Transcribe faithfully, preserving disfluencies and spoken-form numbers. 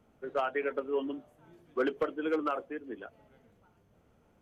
ആദ്യഘട്ടത്തിലൊന്നും വെളിപ്പെടുത്തലുകൾ നടത്തിയിരുന്നില്ല.